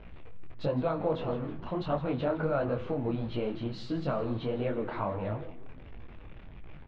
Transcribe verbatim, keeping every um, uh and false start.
诊断过程通常会将个案的父母意见及师长意见列入考量。